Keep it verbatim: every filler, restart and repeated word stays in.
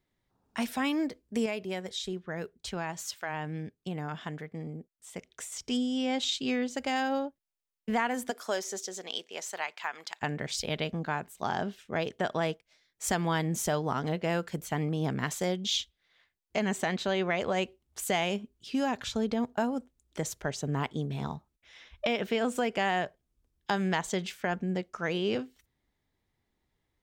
I find the idea that she wrote to us from, you know, one hundred sixty-ish years ago, that is the closest as an atheist that I come to understanding God's love, right? That like someone so long ago could send me a message and essentially, right, like say, you actually don't owe this person that email. It feels like a a message from the grave.